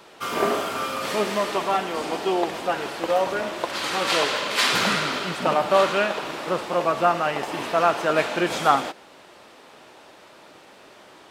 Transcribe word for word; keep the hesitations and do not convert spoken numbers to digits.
Po zmontowaniu modułu w stanie surowym wchodzą instalatorzy, rozprowadzana jest instalacja elektryczna